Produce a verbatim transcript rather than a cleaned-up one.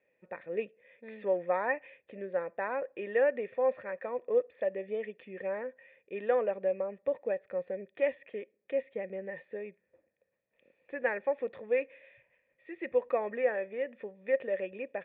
parler, mm. qu'ils soient ouverts, qu'ils nous en parlent. Et là, des fois, on se rend compte, oups, ça devient récurrent. Et là, on leur demande pourquoi tu consommes, qu'est-ce qui, qu'est-ce qui amène à ça. Tu sais, dans le fond, il faut trouver, si c'est pour combler un vide, il faut vite le régler parce